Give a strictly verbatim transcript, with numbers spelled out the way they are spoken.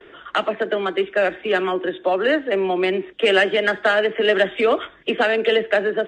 Ha passat el mateix que a Garcia amb altres pobles, en moments que la gent està de celebració i saben que les cases